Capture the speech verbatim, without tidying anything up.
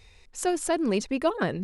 so suddenly to be gone.